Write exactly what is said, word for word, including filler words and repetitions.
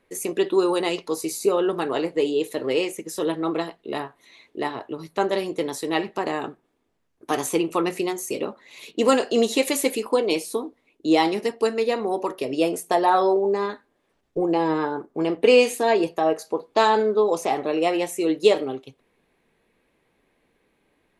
siempre tuve buena disposición, los manuales de I F R S, que son las nombras, la- la- los estándares internacionales para, para hacer informes financieros. Y bueno, y mi jefe se fijó en eso y años después me llamó porque había instalado una, una, una empresa y estaba exportando, o sea, en realidad había sido el yerno el que